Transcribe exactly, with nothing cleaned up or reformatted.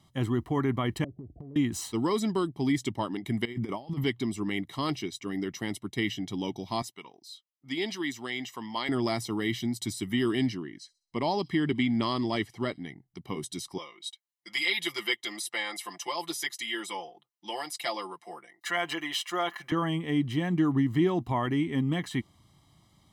as reported by Texas police. The Rosenberg Police Department conveyed that all the victims remained conscious during their transportation to local hospitals. The injuries ranged from minor lacerations to severe injuries, but all appear to be non-life-threatening, the Post disclosed. The age of the victims spans from twelve to sixty years old. Lawrence Keller reporting. Tragedy struck during a gender reveal party in Mexico.